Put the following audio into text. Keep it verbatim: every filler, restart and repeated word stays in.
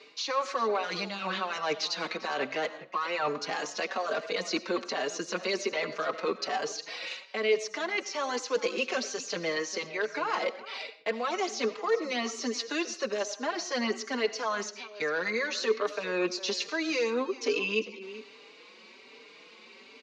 show for a while, you know how I like to talk about a gut biome test. I call it a fancy poop test. It's a fancy name for a poop test. And it's going to tell us what the ecosystem is in your gut. And why that's important is, since food's the best medicine, it's going to tell us, here are your superfoods just for you to eat.